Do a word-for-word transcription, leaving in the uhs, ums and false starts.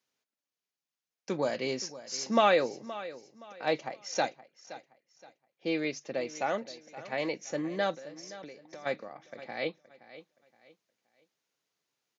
The word is smile. Okay, so here is today's sound, okay, and it's another split digraph, okay.